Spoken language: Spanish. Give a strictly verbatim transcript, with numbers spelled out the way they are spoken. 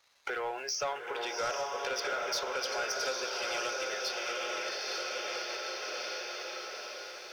Pero aún estaban por llegar otras grandes obras maestras del genio londinense.